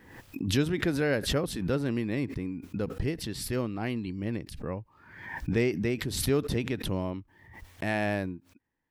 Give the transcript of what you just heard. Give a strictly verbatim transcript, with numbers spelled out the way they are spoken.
just because they're at Chelsea doesn't mean anything. The pitch is still ninety minutes, bro. They they could still take it to them, and